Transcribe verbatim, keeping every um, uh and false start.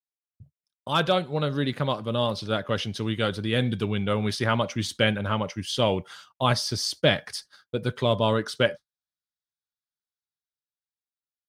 I don't want to really come up with an answer to that question until we go to the end of the window and we see how much we spent and how much we've sold. I suspect that the club are expecting